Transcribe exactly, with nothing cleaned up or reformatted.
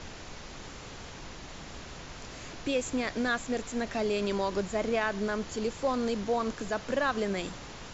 Песня «Насмерть на колени могут» зарядном, телефонный бонг заправленный.